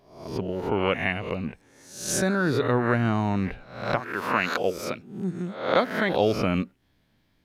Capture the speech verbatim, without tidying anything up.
what happened, centers around Doctor Frank Olson. Doctor Frank Olson